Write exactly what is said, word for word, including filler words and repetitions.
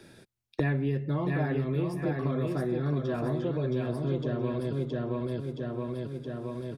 در ویتنام برنامه‌ای است که کارآفرینان جوان را با نیازهای جوامع